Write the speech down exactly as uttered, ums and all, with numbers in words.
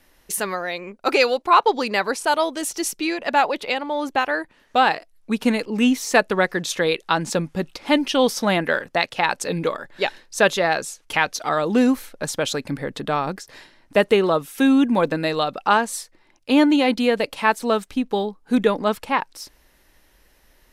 Summering. Okay, we'll probably never settle this dispute about which animal is better, but we can at least set the record straight on some potential slander that cats endure. Yeah. Such as cats are aloof, especially compared to dogs, that they love food more than they love us, and the idea that cats love people who don't love cats.